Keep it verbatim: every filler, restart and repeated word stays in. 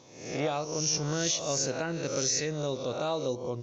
ja consumeix el setanta per cent del total del